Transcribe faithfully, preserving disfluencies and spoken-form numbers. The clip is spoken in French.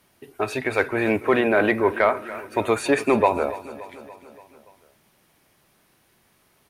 ainsi que sa cousine Paulina Ligoka sont aussi snowboardeurs.